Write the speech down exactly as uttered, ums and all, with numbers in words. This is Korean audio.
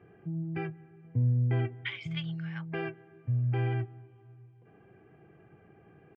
갈색인가요?